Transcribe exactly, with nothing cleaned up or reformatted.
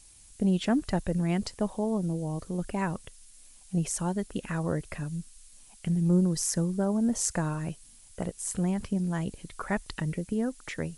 Then he jumped up and ran to the hole in the wall to look out, and he saw that the hour had come, and the moon was so low in the sky that its slanting light had crept under the oak tree.